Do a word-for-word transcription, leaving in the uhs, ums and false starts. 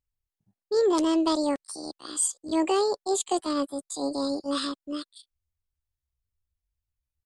Minden ember jogképes, jogai és kötelezettségei lehetnek.